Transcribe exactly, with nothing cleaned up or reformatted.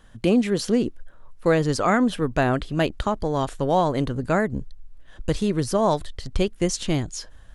Dangerous leap, for as his arms were bound he might topple off the wall into the garden. But he resolved to take this chance.